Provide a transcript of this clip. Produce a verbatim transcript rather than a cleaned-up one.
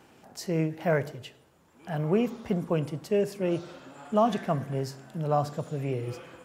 to heritage. And we've pinpointed two or three larger companies in the last couple of years